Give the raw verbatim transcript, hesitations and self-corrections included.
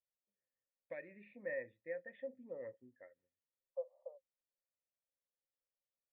Paris e shimeji. Tem até champignon aqui em casa.